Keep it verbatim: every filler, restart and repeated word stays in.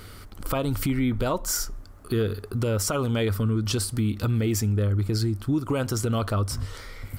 Fighting Fury belt, uh, the Starling Megaphone would just be amazing there, because it would grant us the knockout.